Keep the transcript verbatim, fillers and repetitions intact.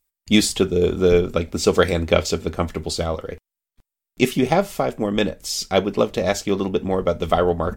used to the, the like the silver handcuffs of the comfortable salary. If you have five more minutes, I would love to ask you a little bit more about the viral marketing